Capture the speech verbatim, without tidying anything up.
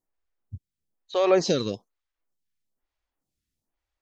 Solo hay cerdo.